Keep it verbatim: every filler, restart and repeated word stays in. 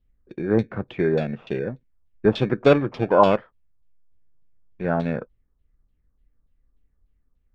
renk katıyor yani şeye. Yaşadıkları da çok ağır. Yani